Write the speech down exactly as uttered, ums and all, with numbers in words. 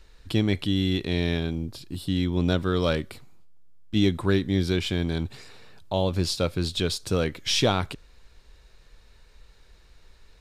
gimmicky, and he will never like be a great musician, and all of his stuff is just to like shock.